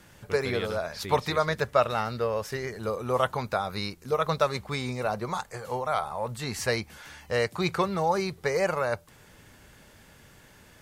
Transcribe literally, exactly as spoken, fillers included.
periodo, periodo. Sì, sportivamente sì, sì. parlando, sì, lo, lo raccontavi, lo raccontavi qui in radio, ma eh, ora oggi sei eh, qui con noi per